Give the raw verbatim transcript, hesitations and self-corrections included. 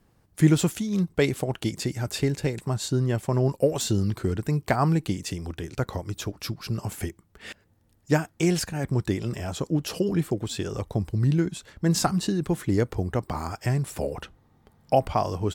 Filosofien bag Ford G T har tiltalt mig, siden jeg for nogle år siden kørte den gamle G T-model, der kom i to tusind og fem. Jeg elsker, at modellen er så utrolig fokuseret og kompromisløs, men samtidig på flere punkter bare er en Ford. Ophavet hos